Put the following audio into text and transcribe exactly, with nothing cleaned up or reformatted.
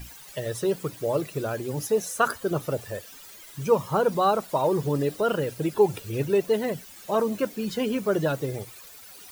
ऐसे फुटबॉल खिलाड़ियों से सख्त नफरत है जो हर बार फाउल होने पर रेफरी को घेर लेते हैं और उनके पीछे ही पड़ जाते हैं।